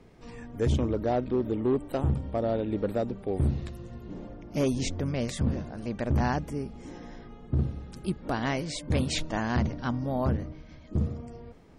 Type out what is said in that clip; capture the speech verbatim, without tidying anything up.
Deixa um legado de luta para a liberdade do povo. É isto mesmo, a liberdade e paz, bem-estar, amor.